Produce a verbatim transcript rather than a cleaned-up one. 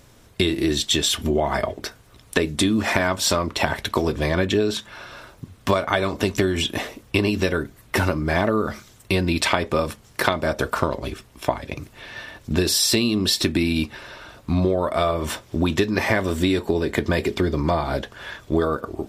is just wild. They do have some tactical advantages, but I don't think there's any that are going to matter in the type of combat they're currently fighting. This seems to be more of, we didn't have a vehicle that could make it through the mud. We're